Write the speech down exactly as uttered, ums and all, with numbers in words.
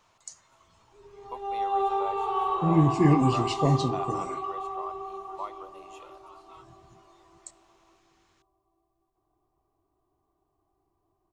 Book me a reservation. Who do you feel is responsible for that?